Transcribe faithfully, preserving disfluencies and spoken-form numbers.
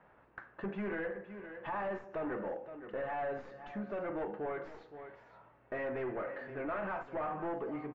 computer, computer has Thunderbolt. Thunderbolt. It has two Thunderbolt ports, and they work. They're not hot swappable, but you can